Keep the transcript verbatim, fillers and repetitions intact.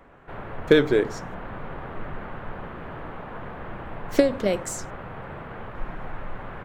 Philplex. Philplex.